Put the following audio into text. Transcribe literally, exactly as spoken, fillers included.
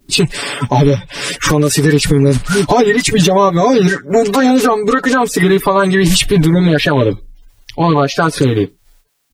için. Abi şu anda sigara içmem lazım. Hayır içmeyeceğim abi, hayır. Dayanacağım, bırakacağım sigarayı falan gibi hiçbir durum yaşamadım. Onu baştan söyleyeyim.